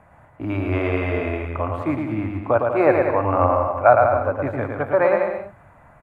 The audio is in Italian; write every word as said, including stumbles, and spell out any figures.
i consigli di quartiere con, tra l'altro, con tantissime preferenze,